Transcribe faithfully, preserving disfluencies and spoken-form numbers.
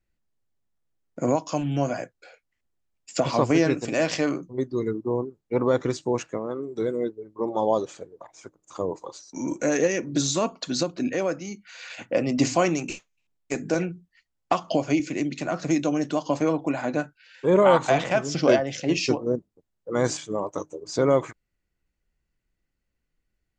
رقم مرعب. اصلا فحرفيا فكره في ان الاخر ويد وليبرون غير بقى كريس بوش كمان، دوين ويد وليبرون مع بعض في فريق واحد، فكره تخوف اصلا. آه، بالظبط بالظبط الايرا دي يعني ديفايننج جدا. اقوى فريق في الام بي، كان اكتر فريق دومينيت واقوى فريق وكل حاجه. ايه رايك ع- صحيح في اخف شويه بنت يعني، خليش بنت شويه. دوين؟ انا اسف ان انا قطعتك، بس ايه رايك